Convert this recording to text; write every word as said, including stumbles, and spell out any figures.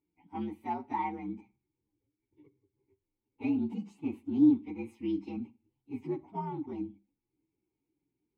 from the South Island. The indigenous name for this region is Lekwungen.